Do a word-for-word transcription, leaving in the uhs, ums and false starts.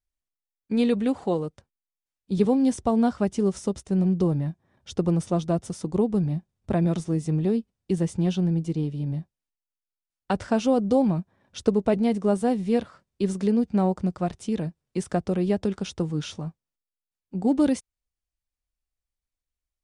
Не люблю холод. Его мне сполна хватило в собственном доме, чтобы наслаждаться сугробами, промерзлой землей и заснеженными деревьями. Отхожу от дома, чтобы поднять глаза вверх и взглянуть на окна квартиры, из которой я только что вышла. Губы растягиваются.